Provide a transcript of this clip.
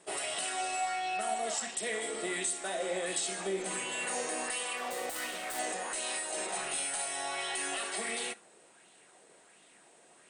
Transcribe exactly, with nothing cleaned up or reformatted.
Mama, she take this bad, she made